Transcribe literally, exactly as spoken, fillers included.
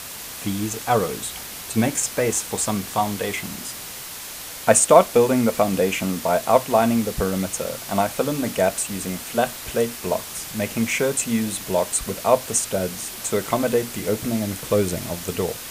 these arrows to make space for some foundations. I start building the foundation by outlining the perimeter, and I fill in the gaps using flat plate blocks, making sure to use blocks without the studs to accommodate the opening and closing of the door.